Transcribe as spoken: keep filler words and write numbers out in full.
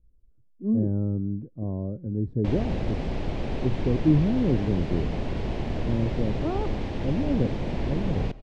Mm. And uh, and they said, yeah, it's, it's what Rihanna is going to do. And I thought, oh, I love it. I love it.